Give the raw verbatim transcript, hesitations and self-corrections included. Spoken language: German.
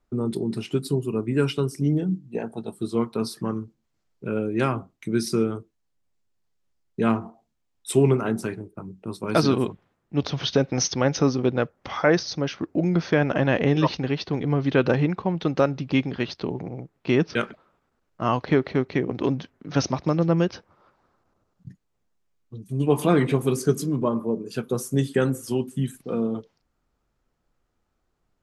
sogenannte Unterstützungs- oder Widerstandslinie, die einfach dafür sorgt, dass man äh, ja gewisse ja, Zonen einzeichnen kann. Das weiß ich Also davon. nur zum Verständnis, du meinst also, wenn der Preis zum Beispiel ungefähr in einer ähnlichen Richtung immer wieder dahin kommt und dann die Gegenrichtung geht? Ja, Ah, okay, okay, okay. Und, und was macht man dann damit? super Frage. Ich hoffe, das kannst du mir beantworten. Ich habe das nicht ganz so tief äh,